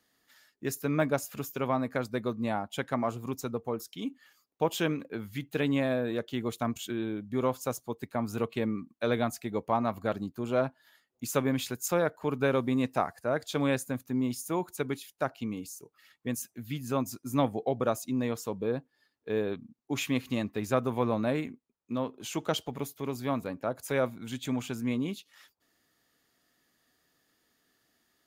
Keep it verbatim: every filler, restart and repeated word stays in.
Jestem mega sfrustrowany każdego dnia, czekam aż wrócę do Polski, po czym w witrynie jakiegoś tam biurowca spotykam wzrokiem eleganckiego pana w garniturze i sobie myślę, co ja kurde robię nie tak, tak? Czemu ja jestem w tym miejscu? Chcę być w takim miejscu. Więc widząc znowu obraz innej osoby, yy, uśmiechniętej, zadowolonej, no szukasz po prostu rozwiązań, tak? Co ja w życiu muszę zmienić?